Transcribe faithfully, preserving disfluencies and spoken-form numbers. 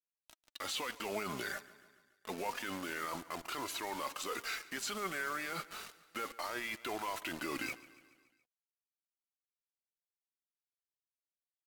So I go in there. I walk in there and I'm, I'm kind of thrown off because it's in an area that I don't often go to.